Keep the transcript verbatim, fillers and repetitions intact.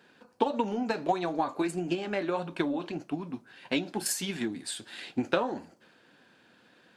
Todo mundo é bom em alguma coisa, ninguém é melhor do que o outro em tudo. É impossível isso. Então,